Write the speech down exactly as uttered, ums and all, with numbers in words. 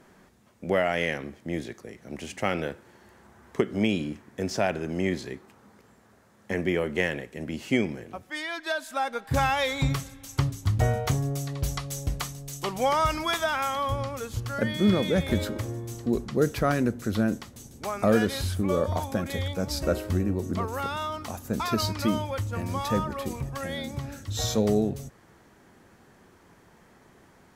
where I am musically. I'm just trying to put me inside of the music and be organic and be human. I feel just like a kite, but one without a string. At Blue Note Records, we're trying to present artists who are authentic. That's that's really what we look for. Authenticity and integrity and soul.